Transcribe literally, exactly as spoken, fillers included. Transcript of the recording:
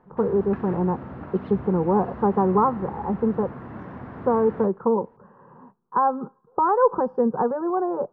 completely different, and it's just going to work. Like, I love that. I think that's so, so cool. Um, final questions. I really want to